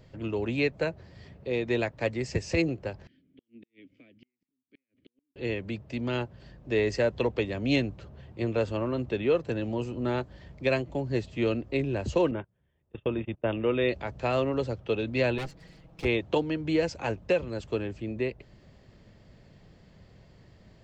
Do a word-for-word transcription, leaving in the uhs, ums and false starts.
glorieta eh, de la calle sesenta, donde fallece eh, víctima de ese atropellamiento. En razón a lo anterior, tenemos una gran congestión en la zona, solicitándole a cada uno de los actores viales que tomen vías alternas con el fin de